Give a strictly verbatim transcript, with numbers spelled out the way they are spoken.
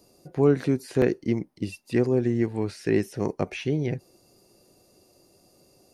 пользуются им и сделали его средством общения?